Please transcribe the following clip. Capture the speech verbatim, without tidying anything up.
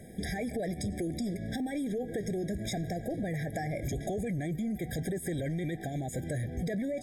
High quality protein हमारी रोग प्रतिरोधक क्षमता को बढ़ाता है, जो कोविड नाइन्टीन के खतरे से लड़ने में काम आ सकता है। डब्ल्यू